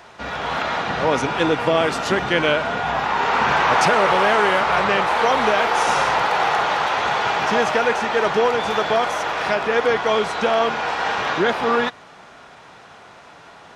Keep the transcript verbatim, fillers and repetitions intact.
That was an ill-advised trick in a, a terrible area, and then from that, T S Galaxy get a ball into the box. Khadebe goes down. Referee